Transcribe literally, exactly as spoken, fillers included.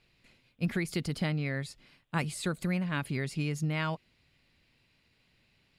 increased it to ten years. Uh, he served three and a half years. He is now